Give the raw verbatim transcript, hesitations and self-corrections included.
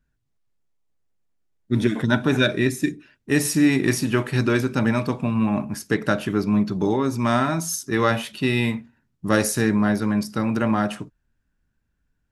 O Joker, né? Pois é, esse, esse, esse Joker dois eu também não tô com expectativas muito boas, mas eu acho que vai ser mais ou menos tão dramático